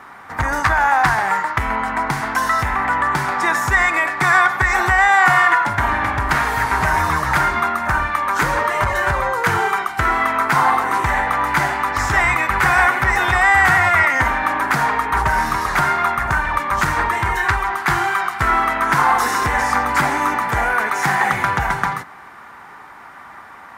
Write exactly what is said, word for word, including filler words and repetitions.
Feels right. Just sing it, good feeling. Sing it, good feeling. Listen to birds sing.